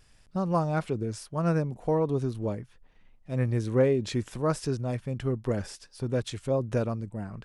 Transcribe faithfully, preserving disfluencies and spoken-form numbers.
Not long after this, one of them quarreled with his wife, and in his rage he thrust his knife into her breast, so that she fell dead on the ground.